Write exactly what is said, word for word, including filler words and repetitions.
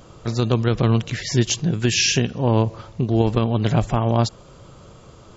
Bardzo dobre warunki fizyczne, wyższy o głowę od Rafała.